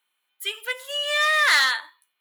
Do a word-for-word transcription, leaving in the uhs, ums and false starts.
จริงปะเนี่ย